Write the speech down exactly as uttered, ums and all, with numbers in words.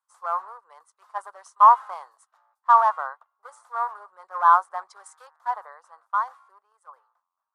slow movements because of their small fins. However, this slow movement allows them to escape predators and find food easily.